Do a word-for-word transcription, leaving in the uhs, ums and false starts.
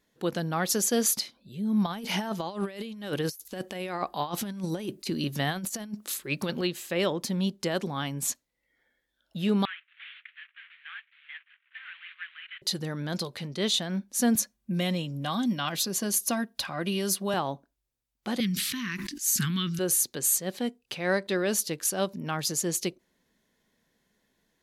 With a narcissist, you might have already noticed that they are often late to events and frequently fail to meet deadlines. You might think this is not necessarily related to their mental condition, since many non-narcissists are tardy as well. But in fact, some of the specific characteristics of narcissistic